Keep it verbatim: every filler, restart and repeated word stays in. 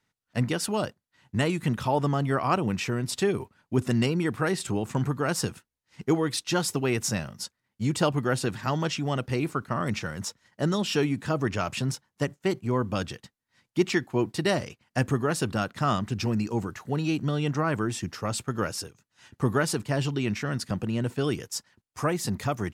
And guess what? Now you can call them on your auto insurance too with the Name Your Price tool from Progressive. It works just the way it sounds. You tell Progressive how much you want to pay for car insurance, and they'll show you coverage options that fit your budget. Get your quote today at Progressive dot com to join the over twenty-eight million drivers who trust Progressive. Progressive Casualty Insurance Company and Affiliates. Price and coverage.